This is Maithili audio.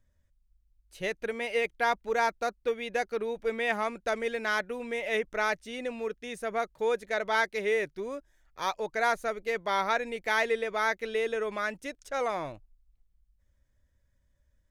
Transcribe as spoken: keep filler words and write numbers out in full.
क्षेत्रमे एकटा पुरातत्वविदक रूपमे हम तमिलनाडुमे एहि प्राचीन मूर्तिसभक खोज करबाक हेतु आ ओकरा सबकेँ बाहर निकालि लेबाक लेल रोमाञ्चित छलहुँ।